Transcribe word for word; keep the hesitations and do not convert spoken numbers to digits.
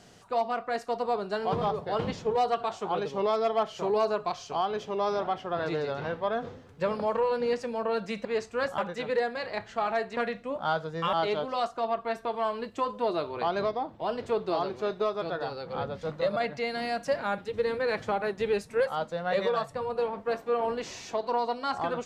Offer price কত পাবেন জানেন? অনলি ষোলো হাজার পাঁচশো। অনলি ষোলো হাজার পাঁচশো। ষোলো হাজার পাঁচশো। অনলি ষোলো হাজার পাঁচশো টাকা পেয়ে যাবেন। এরপরে যেমন Motorola নিয়েছে Motorola জি থ্রি স্টোরেজ আট জিবি RAM এর একশো আঠাশ জিবি থার্টি টু। আচ্ছা আর এগুলো আজকে অফার প্রাইস পাবেন অনলি চোদ্দ হাজার করে। অনলি কত? অনলি চোদ্দ হাজার। অনলি চোদ্দ হাজার টাকা। আচ্ছা চোদ্দ। এম আই টেন আই আছে আট জিবি RAM এর একশো আঠাশ জিবি স্টোরেজ। আচ্ছা এগুলো আজকে আমাদের অফার প্রাইস পাবেন অনলি সতেরো হাজার না, আজকে